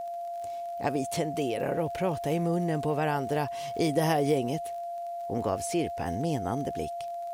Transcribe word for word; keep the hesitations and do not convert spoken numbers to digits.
Ja, vi tenderar att prata i munnen på varandra i det här gänget. Hon gav Sirpa en menande blick.